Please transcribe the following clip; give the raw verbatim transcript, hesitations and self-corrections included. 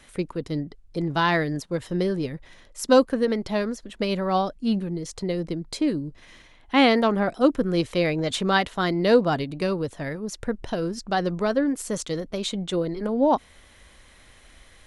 frequented environs were familiar, spoke of them in terms which made her all eagerness to know them too, and, on her openly fearing that she might find nobody to go with her, it was proposed by the brother and sister that they should join in a walk.